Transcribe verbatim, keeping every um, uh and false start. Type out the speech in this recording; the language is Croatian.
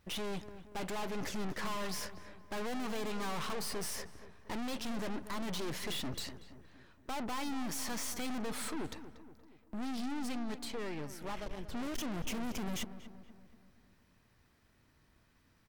by driving clean cars, by renovating our houses and making them energy efficient, by buying sustainable food, reusing materials rather than... Možemo činiti naše